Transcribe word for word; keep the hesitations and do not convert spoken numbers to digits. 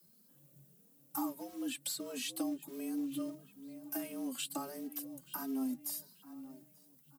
Algumas pessoas estão comendo em um restaurante à noite.